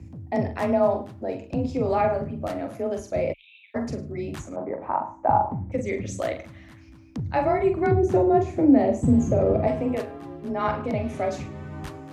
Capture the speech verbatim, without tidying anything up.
And I know, like, in Q, a lot of other people I know feel this way. It's hard to read some of your past stuff because you're just like, I've already grown so much from this. And so I think of not getting frustrated